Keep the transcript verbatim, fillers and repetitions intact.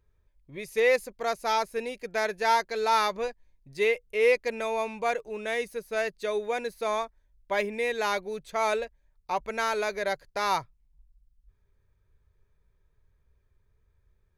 विशेष प्रशासनिक दर्जाक लाभ जे एक नवम्बर उन्नैस सय चौवन सँ पहिने लागू छल, अपना लग रखताह।